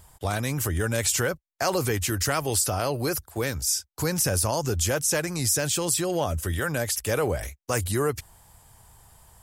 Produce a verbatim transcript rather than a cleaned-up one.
Planning for your next trip? Elevate your travel style with Quince. Quince has all the jet-setting essentials you'll want for your next getaway, like Europe.